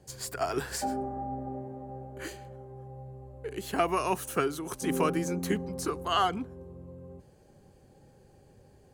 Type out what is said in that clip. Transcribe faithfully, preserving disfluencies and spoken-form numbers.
Das ist alles. Ich habe oft versucht, sie vor diesen Typen zu warnen.